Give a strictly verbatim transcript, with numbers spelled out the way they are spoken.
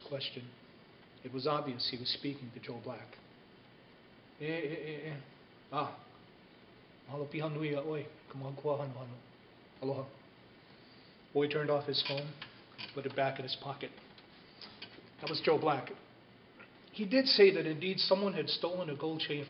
question. It was obvious he was speaking to Joe Black. Eh, eh, eh, eh. Ah. Mahalo pihanui a oi. Kamagkua hano hano. Aloha. Boy turned off his phone, put it back in his pocket. That was Joe Black. He did say that indeed someone had stolen a gold chain